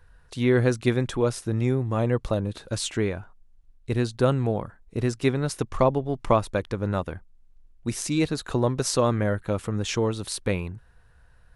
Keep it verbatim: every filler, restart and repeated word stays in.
Year has given to us the new minor planet Astrea. It has done more. It has given us the probable prospect of another. We see it as Columbus saw America from the shores of Spain.